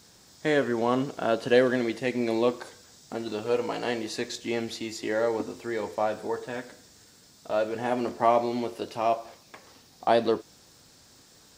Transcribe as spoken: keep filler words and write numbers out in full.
Hey everyone, uh, today we're going to be taking a look under the hood of my ninety-six G M C Sierra with a three oh five Vortec. Uh, I've been having a problem with the top idler